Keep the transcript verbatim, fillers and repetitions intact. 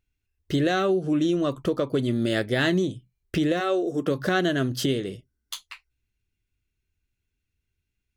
Pilau hulimwa kutoka kwenye mmea gani? Pilau hutokana na mchele.